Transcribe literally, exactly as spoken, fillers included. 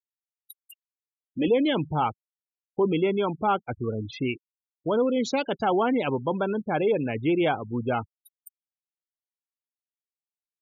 Millennium Park ko Millennium Park a Turance, wani wurin shaƙatawa ne a babban birnin tarayyar Najeriya Abuja.